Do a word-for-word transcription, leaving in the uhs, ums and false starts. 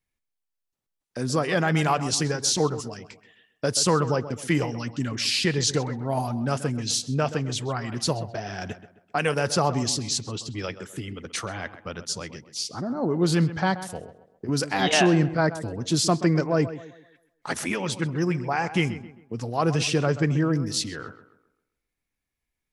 It's like, and I mean, obviously that's sort of like, that's sort of like the feel, like, you know, shit is going wrong. Nothing is, nothing is right. It's all bad. I know that's obviously supposed to be like the theme of the track, but it's like, it's, I don't know. It was impactful. It was actually yeah. impactful, which is something that like, I feel has been really lacking with a lot of the shit I've been hearing this year.